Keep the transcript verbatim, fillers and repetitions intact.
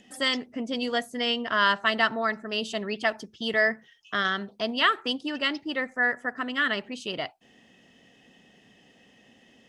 Listen, continue listening, uh, find out more information, reach out to Peter. Um, and yeah, thank you again, Peter, for, for coming on. I appreciate it.